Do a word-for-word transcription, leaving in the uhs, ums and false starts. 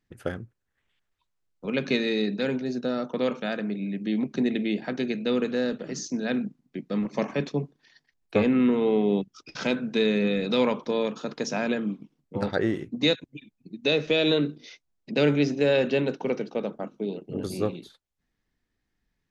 فاهم. بقول لك الدوري الانجليزي ده اقوى دوري في العالم، اللي بي ممكن اللي بيحقق الدوري ده بحس ان العيال بيبقى من فرحتهم صح. كأنه خد دوري ابطال، خد كاس عالم. ده هو حقيقي. دي ده فعلا الدوري الانجليزي ده جنة كرة القدم حرفيا يعني. بالظبط.